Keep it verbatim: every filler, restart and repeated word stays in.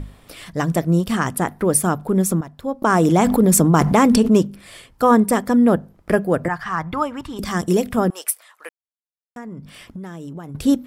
หลังจากนี้ค่ะจะตรวจสอบคุณสมบัติทั่วไปและคุณสมบัติด้านเทคนิคก่อนจะกำหนดประกวดราคาด้วยวิธีทางอิเล็กทรอนิกส์ในวันที่